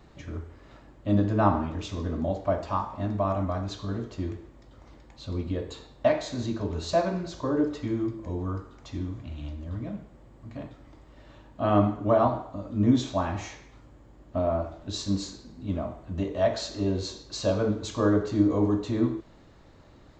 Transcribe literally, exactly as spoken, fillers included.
in the denominator. So we're going to multiply top and bottom by the square root of two. So we get x is equal to seven square root of two over two, and there we go. Okay. Um, well, uh, newsflash, uh, since, you know, the x is seven square root of two over two,